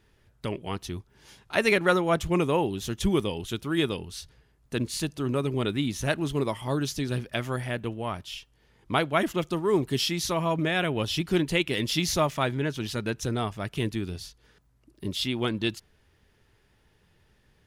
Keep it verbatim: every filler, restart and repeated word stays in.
don't want to. I think I'd rather watch one of those or two of those or three of those than sit through another one of these. That was one of the hardest things I've ever had to watch. My wife left the room because she saw how mad I was. She couldn't take it, and she saw five minutes when she said, that's enough. I can't do this. And she went and did.